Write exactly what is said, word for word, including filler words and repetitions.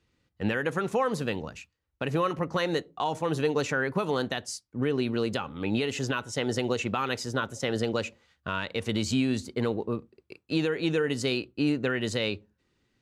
And there are different forms of English. But if you want to proclaim that all forms of English are equivalent, that's really, really dumb. I mean, Yiddish is not the same as English. Ebonics is not the same as English. Uh, if it is used in a either either it is a either it is a